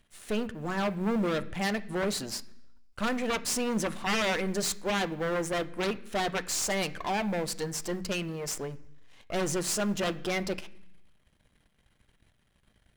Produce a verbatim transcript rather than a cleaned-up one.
Faint, wild rumor of panicked voices conjured up scenes of horror indescribable as that great fabric sank almost instantaneously, as if some gigantic